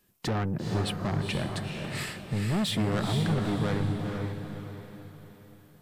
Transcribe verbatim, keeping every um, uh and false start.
done this project. And this year I'm going to be writing